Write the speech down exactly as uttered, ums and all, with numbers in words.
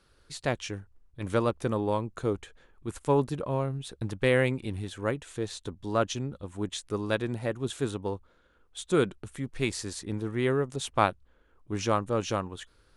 stature, enveloped in a long coat, with folded arms, and bearing in his right fist a bludgeon of which the leaden head was visible, stood a few paces in the rear of the spot where Jean Valjean was.